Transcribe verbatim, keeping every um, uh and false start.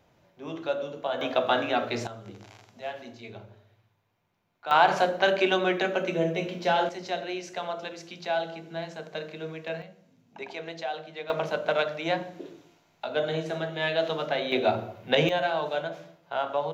दूध का दूध, पानी का पानी आपके सामने, ध्यान दीजिएगा। कार सत्तर किलोमीटर प्रति घंटे की चाल से चल रही है, इसका मतलब इसकी चाल कितना है, सत्तर किलोमीटर है। देखिए हमने चाल की जगह पर सत्तर रख दिया। अगर नहीं समझ में आएगा तो बताइएगा, नहीं आ रहा होगा ना, हाँ बहुत